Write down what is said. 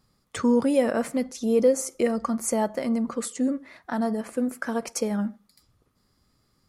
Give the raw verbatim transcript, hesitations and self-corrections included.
Turi eröffnet jedes ihrer Konzerte in dem Kostüm einer der fünf Charaktere.